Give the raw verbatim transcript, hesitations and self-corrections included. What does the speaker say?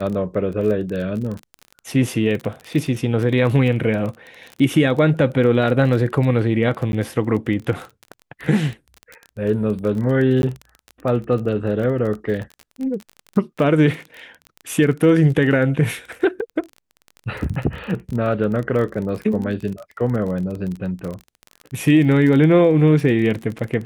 Ah, no, pero esa es la idea, ¿no? Sí, sí, epa. Sí, sí, sí, no sería muy enredado. Y sí aguanta, pero la verdad no sé cómo nos iría con nuestro grupito. Ey, ¿nos ves muy faltos de cerebro o qué? Par de ciertos integrantes. No, yo no creo que nos coma y si nos come, bueno, se intentó. Sí, no, igual uno, uno se divierte, ¿para qué?